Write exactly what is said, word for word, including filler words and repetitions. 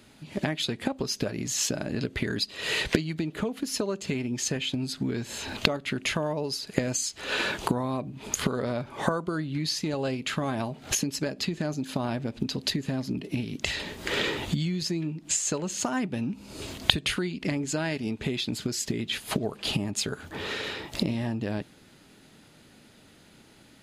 actually a couple of studies, uh, it appears. But you've been co-facilitating sessions with Doctor Charles S. Grob for a Harbor U C L A trial since about two thousand five up until two thousand eight, using psilocybin to treat anxiety in patients with stage four cancer. And uh,